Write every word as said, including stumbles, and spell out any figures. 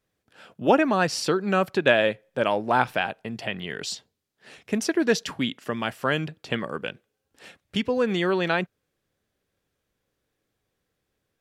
What am I certain of today that I'll laugh at in ten years? Consider this tweet from my friend Tim Urban. People in the early nineties